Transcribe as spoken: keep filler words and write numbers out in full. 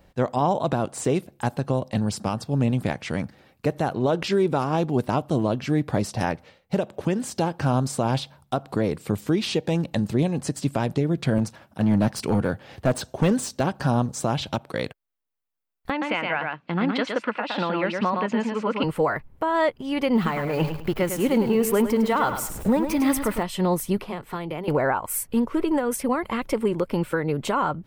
They're all about safe, ethical, and responsible manufacturing. Get that luxury vibe without the luxury price tag. Hit up quince.com slash upgrade for free shipping and three sixty-five day returns on your next order. That's quince.com slash upgrade. I'm Sandra, and I'm just the professional your small business was looking for. But you didn't hire me because you didn't use LinkedIn Jobs. LinkedIn has professionals you can't find anywhere else, including those who aren't actively looking for a new job,